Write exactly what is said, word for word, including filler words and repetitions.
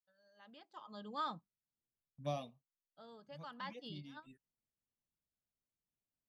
là biết chọn rồi đúng không? Vâng, Ừ, thế còn không ba biết chỉ nhá. thì